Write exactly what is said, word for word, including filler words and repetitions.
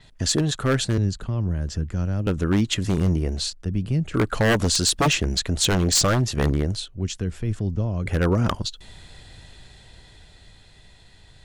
As soon as Carson and his comrades had got out of the reach of the Indians, they began to recall the suspicions concerning signs of Indians which their faithful dog had aroused.